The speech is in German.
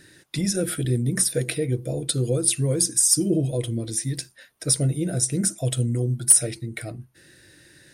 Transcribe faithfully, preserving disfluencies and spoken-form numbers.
Dieser für den Linksverkehr gebaute Rolls-Royce ist so hochautomatisiert, dass man ihn als linksautonom bezeichnen kann.